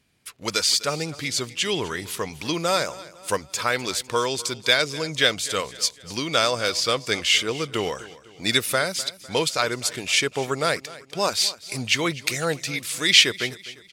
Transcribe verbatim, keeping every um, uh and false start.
with a stunning piece of jewelry from Blue Nile. From timeless pearls to dazzling gemstones, Blue Nile has something she'll adore. Need it fast? Most items can ship overnight. Plus, enjoy guaranteed free shipping